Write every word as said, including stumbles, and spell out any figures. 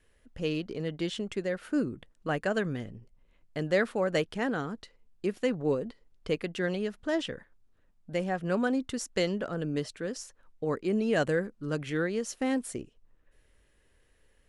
paid in addition to their food, like other men, and therefore they cannot, if they would, take a journey of pleasure. They have no money to spend on a mistress or any other luxurious fancy.